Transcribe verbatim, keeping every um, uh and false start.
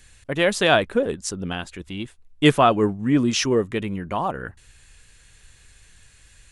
"I dare say I could," said the Master Thief, "if I were really sure of getting your daughter."